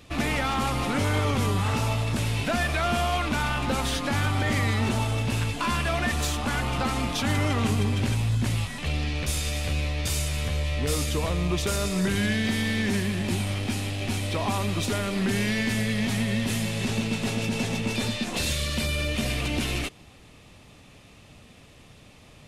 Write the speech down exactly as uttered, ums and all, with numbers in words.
We are through. They don't understand me. I don't expect them to. Well, to understand me, to understand me.